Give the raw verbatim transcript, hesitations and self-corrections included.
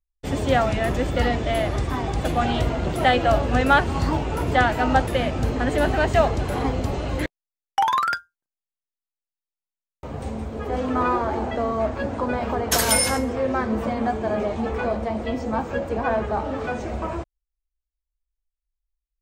寿司屋を予約してるんで、はい、そこに行きたいと思います。はい、じゃあ頑張って楽しませましょう。はい、じゃあ今、えっと、いっこめこれからさんじゅうまんにせんえんだったので肉とじゃんけんします。どっちが払うか。